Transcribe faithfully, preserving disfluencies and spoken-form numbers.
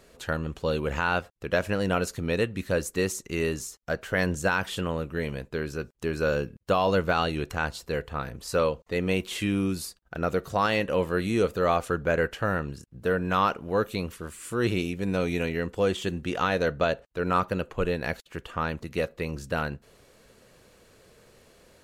term employee would have. They're definitely not as committed because this is a transactional agreement. There's a there's a dollar value attached to their time. So they may choose another client over you if they're offered better terms. They're not working for free, even though, you know, your employees shouldn't be either, but they're not going to put in extra time to get things done.